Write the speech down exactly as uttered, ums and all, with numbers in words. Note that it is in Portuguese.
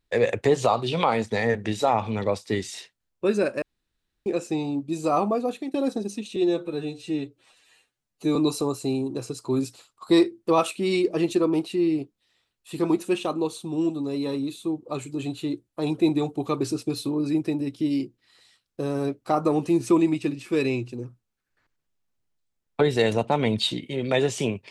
É, é pesado demais, né? É bizarro um negócio desse. Pois é, é assim, bizarro, mas eu acho que é interessante assistir, né? Pra gente ter uma noção, assim, dessas coisas. Porque eu acho que a gente geralmente fica muito fechado no nosso mundo, né? E aí isso ajuda a gente a entender um pouco a cabeça das pessoas e entender que eh, cada um tem seu limite ali diferente, né? Pois é, exatamente. E- mas assim.